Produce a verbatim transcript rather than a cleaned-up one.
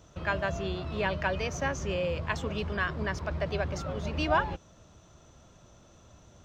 Alcaldes i, i alcaldesses, eh, ha sorgit una, una expectativa que és positiva.